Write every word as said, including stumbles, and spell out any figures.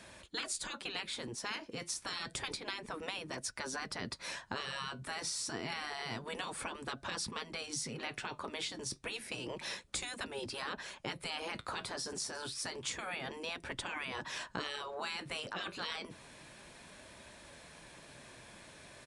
Let's talk elections. Eh? It's the twenty-ninth of May that's gazetted. Uh, this, uh, we know from the past Monday's Electoral Commission's briefing to the media at their headquarters in Centurion near Pretoria, uh, where they outlined